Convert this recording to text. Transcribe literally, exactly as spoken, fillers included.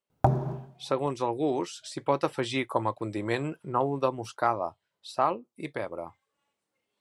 Segons el gust, s'hi pot afegir com a condiment nou de moscada, sal i pebre.